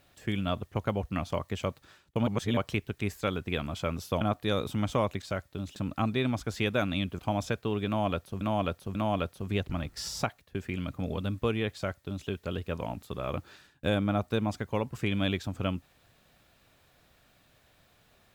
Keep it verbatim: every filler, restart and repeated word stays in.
fyllnad, plocka bort några saker så att de har bara klippt och klistrat lite grann kändes som. Men att jag, som jag sa att exakt, liksom, anledningen man ska se den är ju inte, har man sett originalet så originalet, så originalet så vet man exakt hur filmen kommer gå. Den börjar exakt och den slutar likadant sådär. Men att man ska kolla på filmen liksom för de